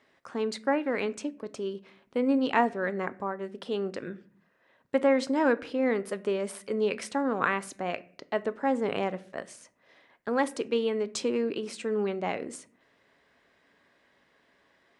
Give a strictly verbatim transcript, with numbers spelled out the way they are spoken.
claims greater antiquity than any other in that part of the kingdom. But there is no appearance of this in the external aspect of the present edifice, unless it be in the two eastern windows.